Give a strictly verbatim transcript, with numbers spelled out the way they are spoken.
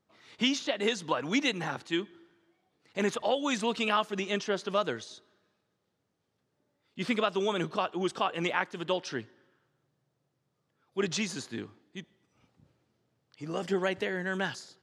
He shed his blood. We didn't have to. And it's always looking out for the interest of others. You think about the woman who, caught, who was caught in the act of adultery. What did Jesus do? He, he loved her right there in her mess.